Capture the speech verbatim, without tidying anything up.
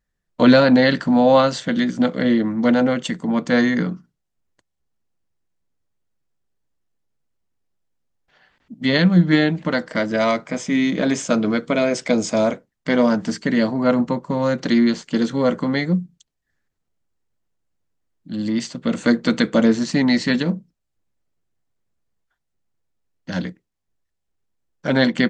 Hola Daniel, ¿cómo vas? Feliz no- eh, buena noche, ¿cómo te ha ido? Bien, muy bien, por acá ya casi alistándome para descansar, pero antes quería jugar un poco de trivias. ¿Quieres jugar conmigo? Listo, perfecto. ¿Te parece si inicio yo? Dale. Daniel, ¿qué